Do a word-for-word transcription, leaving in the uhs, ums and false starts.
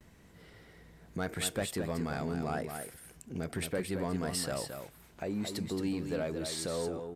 my perspective on my own life, my perspective on myself. I used to believe that I was so